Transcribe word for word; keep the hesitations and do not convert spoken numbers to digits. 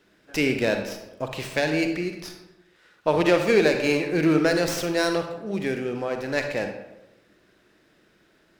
téged, aki felépít, ahogy a vőlegény örül mennyasszonyának, úgy örül majd neked.